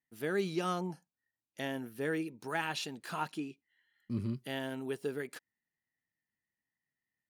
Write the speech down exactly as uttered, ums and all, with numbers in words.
very young and very brash and cocky, mm-hmm. and with a very